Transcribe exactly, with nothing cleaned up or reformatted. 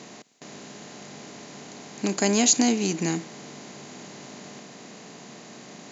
ну конечно видно